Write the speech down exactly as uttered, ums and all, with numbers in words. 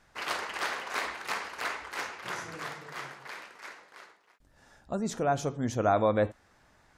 Az iskolások műsorával vett